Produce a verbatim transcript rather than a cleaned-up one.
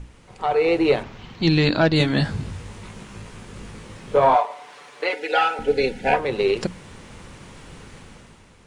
or area. Или ариями. So they belong to the family.